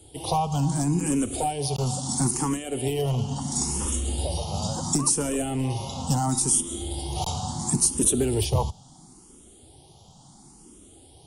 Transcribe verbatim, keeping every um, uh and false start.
Club and, and, and the players that have, have come out of here, and it's a um, you know it's just it's it's a bit of a shock.